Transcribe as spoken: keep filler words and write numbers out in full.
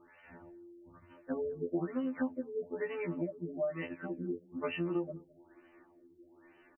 Yani oyunun çok başında da